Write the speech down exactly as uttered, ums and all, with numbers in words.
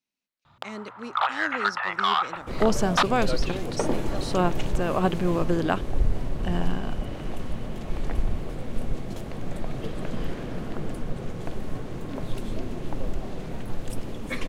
And we always believe in a... Och sen så var jag så trött så att, och hade behov av vila. Eh.